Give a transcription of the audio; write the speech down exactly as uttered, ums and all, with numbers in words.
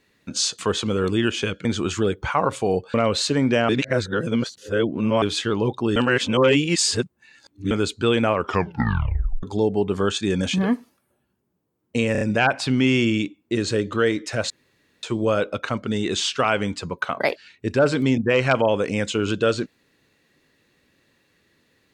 for some of their leadership. Things that was really powerful. When I was sitting down, I was here locally. You know, this billion dollar global diversity initiative. Mm-hmm. And that to me is a great test to what a company is striving to become. Right. It doesn't mean they have all the answers. It doesn't